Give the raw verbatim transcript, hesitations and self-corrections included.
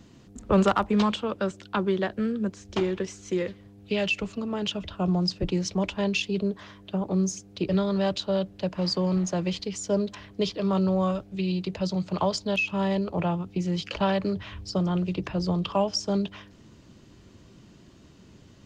Unser Abi-Motto ist Abiletten mit Stil durchs Ziel. Wir als Stufengemeinschaft haben uns für dieses Motto entschieden, da uns die inneren Werte der Person sehr wichtig sind. Nicht immer nur, wie die Person von außen erscheinen oder wie sie sich kleiden, sondern wie die Personen drauf sind.